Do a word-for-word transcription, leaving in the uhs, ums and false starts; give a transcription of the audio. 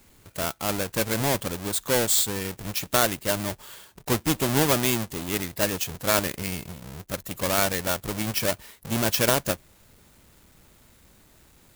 al terremoto, alle due scosse principali che hanno colpito nuovamente ieri l'Italia centrale e in particolare la provincia di Macerata.